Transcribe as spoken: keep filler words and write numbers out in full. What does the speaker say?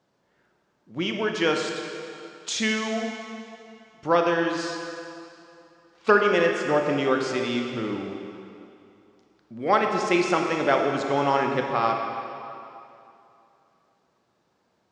We were just two brothers, thirty minutes north of New York City, who wanted to say something about what was going on in hip-hop,